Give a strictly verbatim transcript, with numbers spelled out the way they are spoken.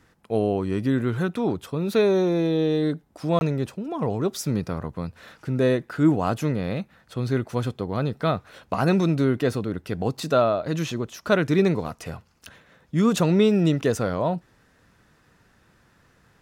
어, 얘기를 해도 전세 구하는 게 정말 어렵습니다, 여러분. 근데 그 와중에 전세를 구하셨다고 하니까 많은 분들께서도 이렇게 멋지다 해주시고 축하를 드리는 것 같아요. 유정민님께서요.